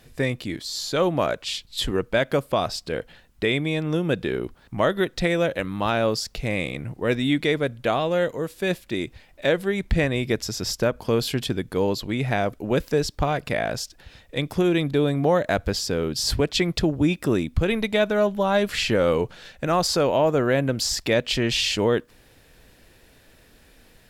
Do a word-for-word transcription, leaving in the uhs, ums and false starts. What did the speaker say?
Thank you so much to Rebecca Foster, Damian Lumadou, Margaret Taylor, and Miles Kane. Whether you gave a dollar or fifty, every penny gets us a step closer to the goals we have with this podcast, including doing more episodes, switching to weekly, putting together a live show, and also all the random sketches, short